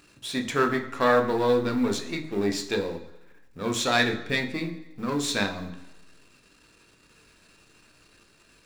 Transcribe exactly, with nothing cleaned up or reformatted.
topsy-turvy car below them was equally still. No sight of Pinky, no sound.